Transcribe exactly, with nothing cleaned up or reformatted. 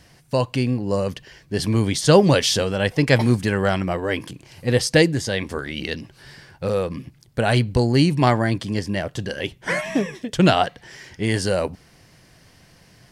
fucking loved this movie so much so that I think I've moved it around in my ranking. It has stayed the same for Ian. Um, but I believe my ranking is now today, tonight, is... Uh,